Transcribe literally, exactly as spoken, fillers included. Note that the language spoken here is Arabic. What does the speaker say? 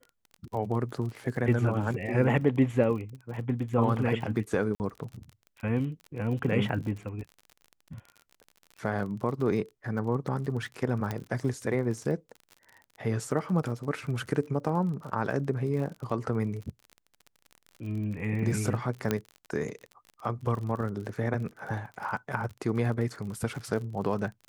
هو برضه الفكرة ان بيتزا، انا بس يعني انا عندي. بحب البيتزا قوي، بحب البيتزا اه انا وممكن اعيش بحب على البيتزا. البيتزا قوي برضه. فاهم يعني ممكن اعيش مم. على البيتزا بجد. فبرضه ايه، انا برضه عندي مشكلة مع الاكل السريع بالذات. هي الصراحة ما تعتبرش مشكلة مطعم على قد ما هي غلطة مني. أمم، دي ايه هي؟ الصراحة كانت أكبر مرة اللي فعلا أنا قعدت يوميها بايت في المستشفى بسبب الموضوع ده.